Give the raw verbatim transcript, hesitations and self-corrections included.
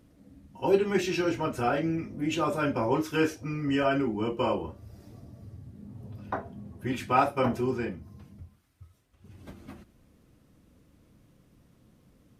Heute möchte ich euch mal zeigen, wie ich aus ein paar Holzresten mir eine Uhr baue. Viel Spaß beim Zusehen!